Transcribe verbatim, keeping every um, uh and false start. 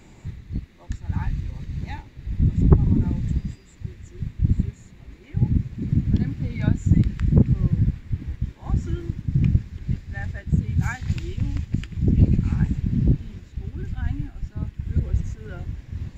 vokser leg gjort her. Og så kommer der jo to søskende til, Søs og Leo. Og dem kan I også se på, på forsiden. I hvert fald se leg med Leo. Ej, de er skoledrenge, og så øverst sidder